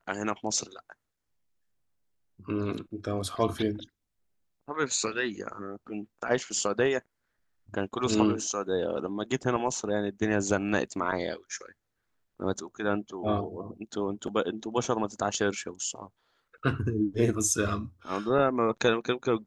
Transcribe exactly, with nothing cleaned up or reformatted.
هنا في مصر لا. مم. انت وصحابك فين؟ صحابي في السعودية، أنا كنت عايش في السعودية، كان كل صحابي في مم. السعودية. لما جيت هنا مصر يعني الدنيا زنقت معايا أوي شوية. لما تقول كده انتوا اه. انتوا انتوا ب... انتوا بشر ما تتعاشرش يا ابو الصحاب. ليه بس يا عم؟ أنا ده ما كان كان كان